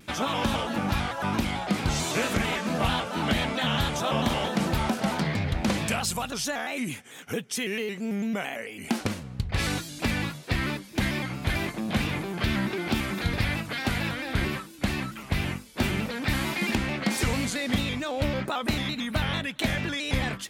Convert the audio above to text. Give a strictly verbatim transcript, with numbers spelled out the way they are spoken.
Tom. We vreden wapen met de atom. Dat is wat er zei tegen mij. Toen zei mijn opa, weet je wat ik heb geleerd?